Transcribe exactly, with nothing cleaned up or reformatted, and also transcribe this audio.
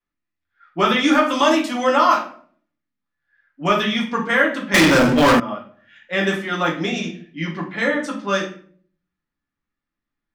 Whether you have the money to or not. Whether you've prepared to pay them or not. And if you're like me, you prepared to play,